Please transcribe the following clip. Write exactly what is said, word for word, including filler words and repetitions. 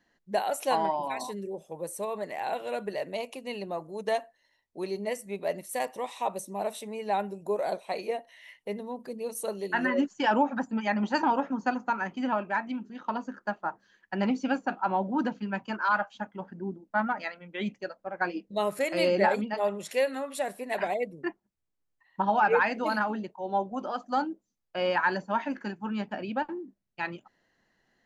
ده اصلا ما ينفعش اه. نروحه، بس هو من اغرب الاماكن اللي موجوده، واللي الناس بيبقى نفسها تروحها، بس ما اعرفش مين اللي عنده الجرأة الحقيقه انه ممكن يوصل انا لل. نفسي اروح، بس م- يعني مش لازم اروح مثلث طبعا، اكيد هو اللي بيعدي من فوقيه خلاص اختفى. انا نفسي بس ابقى موجوده في المكان، اعرف شكله حدوده، فاهمه يعني، من بعيد كده اتفرج عليه. ما هو فين آه لا البعيد؟ مين ما هو أك... المشكله ان هم مش عارفين ابعاده. ما هو هي ابعاده انا دي. هقول لك، هو موجود اصلا آه على سواحل كاليفورنيا تقريبا يعني.